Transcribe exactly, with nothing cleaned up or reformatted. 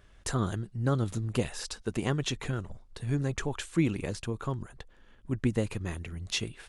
Time, none of them guessed that the amateur colonel, to whom they talked freely as to a comrade, would be their commander-in-chief.